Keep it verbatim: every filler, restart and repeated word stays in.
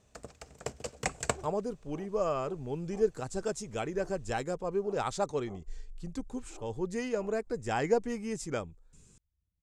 আমাদের পরিবার মন্দিরের কাছাকাছি গাড়ি রাখার জায়গা পাবে বলে আশা করেনি, কিন্তু খুব সহজেই আমরা একটা জায়গা পেয়ে গিয়েছিলাম।